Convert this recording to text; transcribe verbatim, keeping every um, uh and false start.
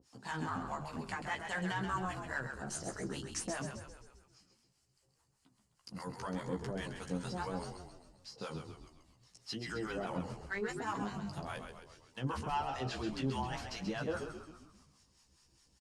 Come on, working. We got that their number one prayer request every week. So we're praying, we're praying for them as well. So, so you agree with that one? Agree with that one. All right. Number five is we do life together.